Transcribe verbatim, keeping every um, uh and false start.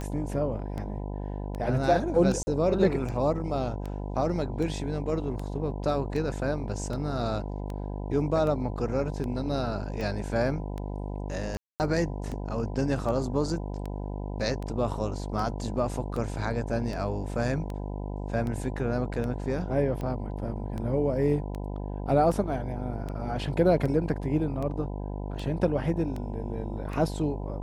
سنين سوا يعني يعني انا عارف بس برضه الحوار ما الحوار ما كبرش بينا برضه الخطوبه بتاعه كده فاهم. بس انا يوم بقى لما قررت ان انا يعني فاهم ابعد او الدنيا خلاص باظت بعدت بقى خالص ما عدتش بقى افكر في حاجه تانية او فاهم فاهم الفكره اللي انا بكلمك فيها. ايوه فاهمك فاهمك اللي هو ايه انا اصلا يعني أنا عشان كده كلمتك تجيلي النهارده عشان انت الوحيد اللي حاسه